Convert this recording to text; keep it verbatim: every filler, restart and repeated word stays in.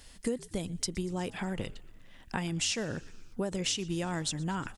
Good thing to be light-hearted. I am sure, whether she be ours or not,